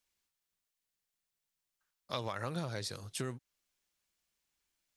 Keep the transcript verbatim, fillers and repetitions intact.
啊，晚上看还行，就是